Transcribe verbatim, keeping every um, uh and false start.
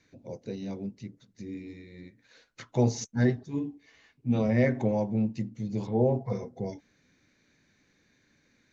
ou têm algum tipo de preconceito, não é? Com algum tipo de roupa, ou com